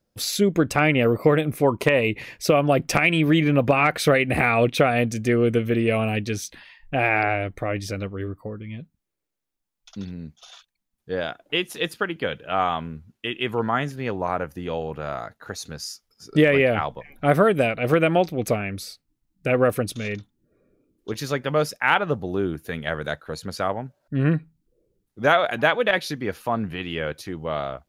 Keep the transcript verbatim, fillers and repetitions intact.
super tiny. I record it in four K, so I'm like tiny reading a box right now trying to do the video, and I just uh probably just end up re-recording it. Mm-hmm. Yeah, it's it's pretty good. Um, it, it reminds me a lot of the old uh Christmas yeah like, yeah album. I've heard that. I've heard that multiple times. That reference made, which is like the most out of the blue thing ever. That Christmas album. Mm-hmm. That that would actually be a fun video to uh